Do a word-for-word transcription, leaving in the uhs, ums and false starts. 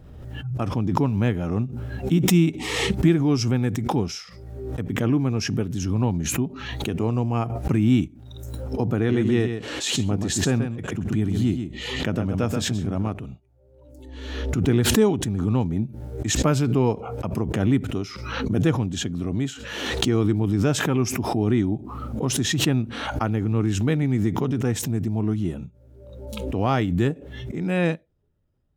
αρχοντικών μέγαρων ή τι πύργος Βενετικός, επικαλούμενος υπέρ της γνώμης του και το όνομα Πριή, όπερ έλεγε σχηματιστέν εκ του πυργή, κατά μετάθεση γραμμάτων. Του τελευταίου την γνώμην εισπάζετο απροκαλύπτος, μετέχον της εκδρομής, και ο δημοδιδάσκαλος του χωρίου, ως της είχεν ανεγνωρισμένη ειδικότητα στην ετυμολογία. Το άιντε είναι